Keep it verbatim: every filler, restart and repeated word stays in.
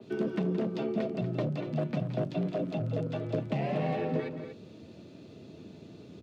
Every